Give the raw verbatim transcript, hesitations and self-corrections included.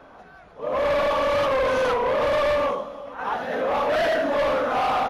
حسن وين مرة